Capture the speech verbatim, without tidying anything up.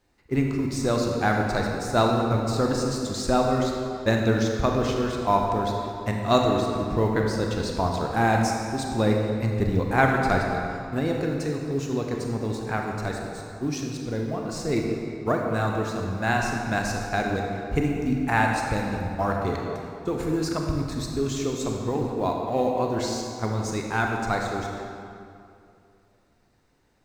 It includes sales of advertisement seller services to sellers, vendors, publishers, authors, and others through programs such as sponsored ads, display, and video advertisement. And I am going to take a closer look at some of those advertisement solutions, but I want to say right now there's a massive, massive headwind hitting the ad spending market. So for this company to still show some growth while all others, I want to say advertisers,